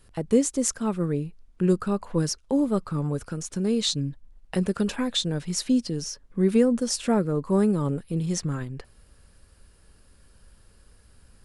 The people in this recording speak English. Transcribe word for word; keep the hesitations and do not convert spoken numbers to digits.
At this discovery, Lecoq was overcome with consternation, and the contraction of his features revealed the struggle going on in his mind.